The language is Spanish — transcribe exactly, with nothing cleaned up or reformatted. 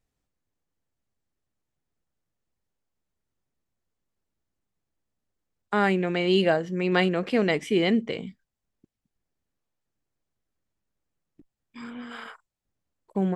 Ay, no me digas, me imagino que un accidente. ¿Cómo